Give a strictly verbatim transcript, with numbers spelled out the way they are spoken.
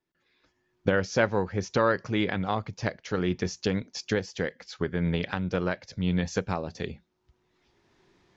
There are several historically and architecturally distinct districts within the Anderlecht municipality.